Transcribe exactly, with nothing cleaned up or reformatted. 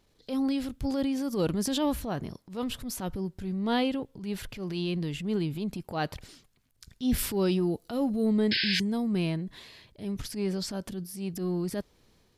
é um livro polarizador, mas eu já vou falar nele. Vamos começar pelo primeiro livro que eu li em dois mil e vinte e quatro e foi o A Woman Is No Man. Em português ele está traduzido exatamente